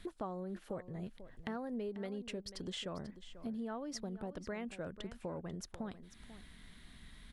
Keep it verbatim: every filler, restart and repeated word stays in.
The following fortnight, Alan made many trips to the shore, and he always went by the branch road to the Four Winds Point.